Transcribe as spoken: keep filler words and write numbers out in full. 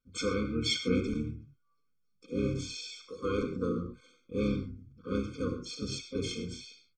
travel spreading is quite low, and I felt suspicious.